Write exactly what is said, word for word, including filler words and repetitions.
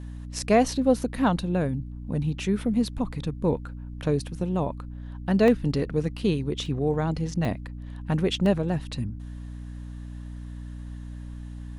Scarcely was the Count alone when he drew from his pocket a book closed with a lock, and opened it with a key which he wore round his neck, and which never left him.